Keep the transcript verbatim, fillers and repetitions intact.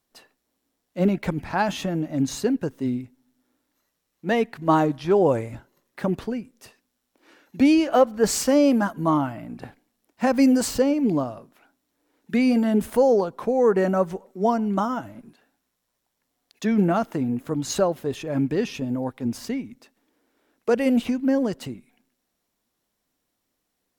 any compassion and sympathy, make my joy complete. Be of the same mind, having the same love, being in full accord and of one mind. Do nothing from selfish ambition or conceit, but in humility